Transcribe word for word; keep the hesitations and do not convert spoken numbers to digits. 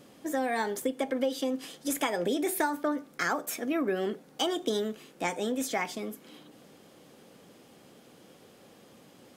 or um, sleep deprivation, you just gotta leave the cell phone out of your room, anything that's any distractions,